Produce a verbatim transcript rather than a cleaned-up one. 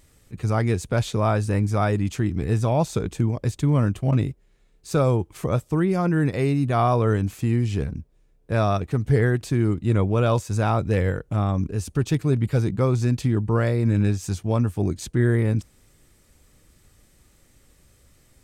because I get specialized anxiety treatment, is also two, it's two hundred twenty. So for a three hundred eighty dollars infusion, uh, compared to, you know, what else is out there, um, it's particularly because it goes into your brain and it's this wonderful experience.